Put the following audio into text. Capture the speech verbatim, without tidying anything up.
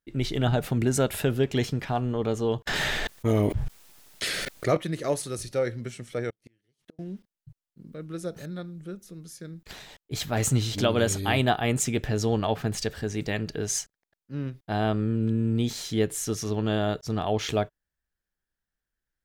nicht innerhalb von Blizzard verwirklichen kann oder so. Ja. Glaubt ihr nicht auch so, dass sich da ein bisschen vielleicht auch die Richtung bei Blizzard ändern wird, so ein bisschen? Ich weiß nicht, ich glaube, nee. dass eine einzige Person, auch wenn es der Präsident ist, mhm. ähm, nicht jetzt so, so, eine, so eine Ausschlag